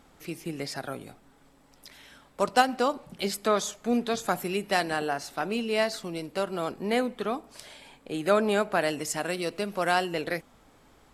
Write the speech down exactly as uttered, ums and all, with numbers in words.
difícil desarrollo. Por tanto, estos puntos facilitan a las familias un entorno neutro e idóneo para el desarrollo temporal del régimen